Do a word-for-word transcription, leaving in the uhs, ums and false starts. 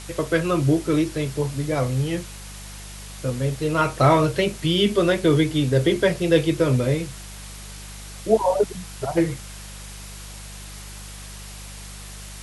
para Pernambuco ali, tem Porto de Galinha. Também tem Natal, né? Tem Pipa, né? Que eu vi que é bem pertinho daqui também. Uma hora de viagem.